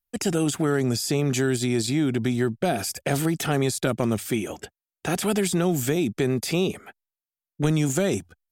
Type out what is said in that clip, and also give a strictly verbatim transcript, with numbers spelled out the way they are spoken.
to those wearing the same jersey as you to be your best every time you step on the field. That's why there's no vape in team. When you vape,